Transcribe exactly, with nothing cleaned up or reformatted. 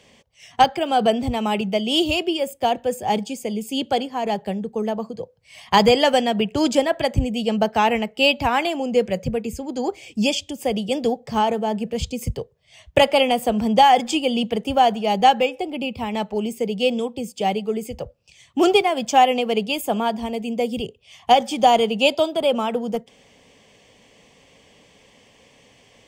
ಅಕ್ರಮ ಬಂಧನ ಮಾಡಿದ್ದಲ್ಲಿ habeas corpus ಅರ್ಜಿ ಸಲ್ಲಿಸಿ ಪರಿಹಾರ ಕಂಡುಕೊಳ್ಳಬಹುದು. ಅದೆಲ್ಲವನ್ನ ಬಿಟ್ಟು ಜನಪ್ರತಿನಿಧಿ ಎಂಬ ಕಾರಣಕ್ಕೆ ಠಾಣೆ ಮುಂದೆ ಪ್ರತಿಭಟಿಸುವುದು ಎಷ್ಟು ಸರಿ ಎಂದು ಖಾರವಾಗಿ ಪ್ರಶ್ನಿಸಿತು. ಪ್ರಕರಣ ಸಂಬಂಧ ಅರ್ಜಿಯಲ್ಲಿ ಪ್ರತಿವಾದಿಯಾದ ಬೆಳ್ತಂಗಡಿ ಠಾಣಾ ಪೊಲೀಸರಿಗೆ ನೋಟಿಸ್ ಜಾರಿಗೊಳಿಸಿತು. ಮುಂದಿನ ವಿಚಾರಣೆವರೆಗೆ ಸಮಾಧಾನದಿಂದ ಇರಿ, ಅರ್ಜಿದಾರರಿಗೆ ತೊಂದರೆ ಮಾಡುವುದಕ್ಕೆ